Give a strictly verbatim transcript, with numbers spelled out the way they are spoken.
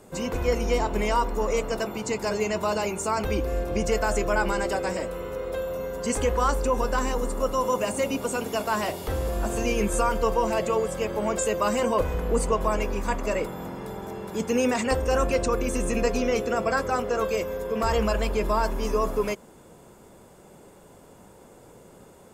जीत के लिए अपने आप को एक कदम पीछे कर लेने वाला इंसान भी विजेता से बड़ा माना जाता है। जिसके पास जो होता है उसको तो वो वैसे भी पसंद करता है। असली इंसान तो वो है जो उसके पहुंच से बाहर हो उसको पाने की हट करे। इतनी मेहनत करोगे, छोटी सी जिंदगी में इतना बड़ा काम करोगे, तुम्हारे मरने के बाद भी लोग तुम्हें